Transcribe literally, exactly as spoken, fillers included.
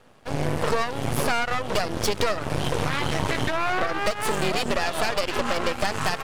Gong, sorong, dan jedor. Rontek sendiri berasal dari kependekan kata